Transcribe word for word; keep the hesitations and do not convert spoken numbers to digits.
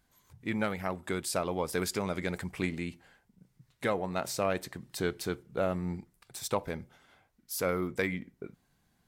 even knowing how good Salah was, they were still never going to completely go on that side to to to um, to stop him. So they